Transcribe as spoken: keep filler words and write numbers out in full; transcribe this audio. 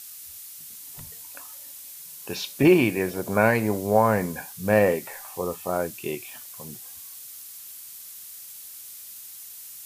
The speed is at ninety-one meg for the five gig. From